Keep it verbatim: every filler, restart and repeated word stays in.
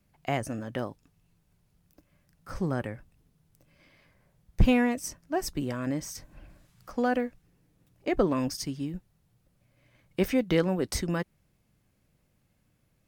as an adult. Clutter. Parents, let's be honest. Clutter, it belongs to you. If you're dealing with too much